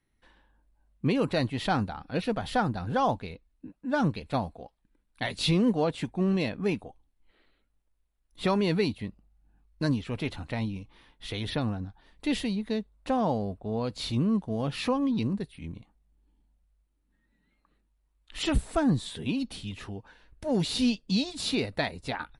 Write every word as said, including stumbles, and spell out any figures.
没有占据上党，而是把上党绕给让给赵国，哎，秦国去攻灭魏国，消灭魏军。那你说这场战役谁胜了呢？这是一个赵国秦国双赢的局面。是范睢提出不惜一切代价